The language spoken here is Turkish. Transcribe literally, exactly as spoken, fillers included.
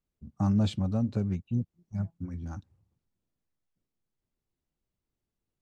Anlaşmadan tabii ki yapmayacağım.